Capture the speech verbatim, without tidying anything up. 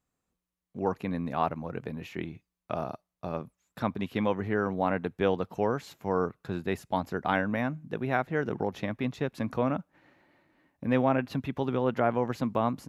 working in the automotive industry. Uh, a company came over here and wanted to build a course for, because they sponsored Ironman that we have here, the World Championships in Kona. And they wanted some people to be able to drive over some bumps